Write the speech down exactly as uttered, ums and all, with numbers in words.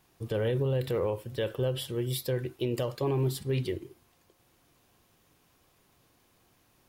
The regulator of the clubs registered in the autonomous region.